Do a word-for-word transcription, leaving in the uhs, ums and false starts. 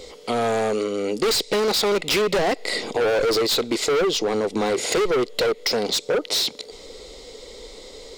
Um, this Panasonic G D E C, or as I said before, is one of my favorite type transports.